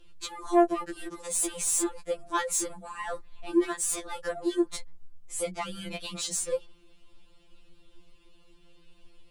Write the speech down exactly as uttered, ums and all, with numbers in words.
To hope I'll be able to say something once in a while, and not sit like a mute, said Diana anxiously.